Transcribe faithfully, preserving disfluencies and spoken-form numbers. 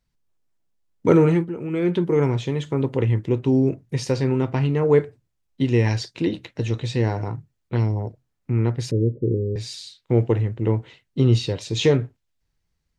Bueno, un ejemplo, un evento en programación es cuando, por ejemplo, tú estás en una página web y le das clic a yo que sea a una pestaña que es como, por ejemplo, iniciar sesión.